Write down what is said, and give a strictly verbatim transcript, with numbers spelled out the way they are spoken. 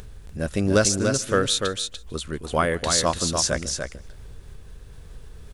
Nothing less than the first was required to soften the second.